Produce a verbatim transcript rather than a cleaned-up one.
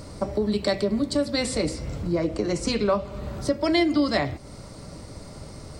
pública que muchas veces, y hay que decirlo, se pone en duda.